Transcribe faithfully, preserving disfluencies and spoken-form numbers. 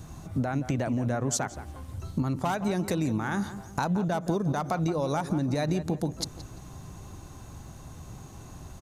dan tidak mudah rusak. Manfaat yang kelima, abu dapur dapat diolah menjadi pupuk